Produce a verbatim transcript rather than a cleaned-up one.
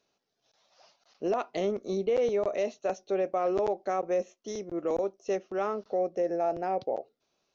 La enirejo estas tre baroka vestiblo ĉe flanko de la navo.